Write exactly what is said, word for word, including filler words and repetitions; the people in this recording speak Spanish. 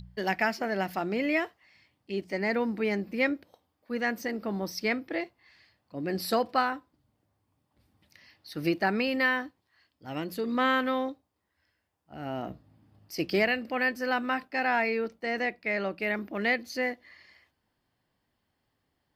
la casa de la familia y tener un buen tiempo. Cuídense como siempre. Comen sopa, su vitamina, lavan sus manos. Uh, si quieren ponerse la máscara, hay ustedes que lo quieren ponerse.